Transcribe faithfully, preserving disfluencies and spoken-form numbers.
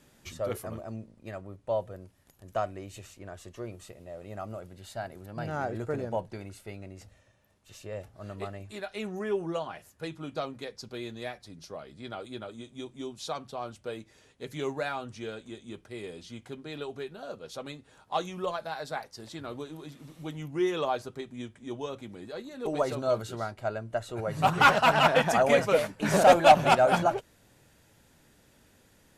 So, and, and you know, with Bob and, and Dudley, it's just, you know, it's a dream sitting there. And, you know, I'm not even just saying it, it was amazing. No, it was looking brilliant. At Bob doing his thing and he's just, yeah, on the money. It, you know, in real life, people who don't get to be in the acting trade, you know, you know, you, you, you'll sometimes be, if you're around your, your, your peers, you can be a little bit nervous. I mean, are you like that as actors? You know, when you realise the people you, you're working with, are you a little always bit nervous around Callum? That's always. I always get, he's so lovely though. He's lucky.